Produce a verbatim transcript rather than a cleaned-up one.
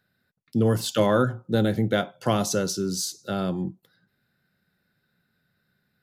North Star, then I think that process is um,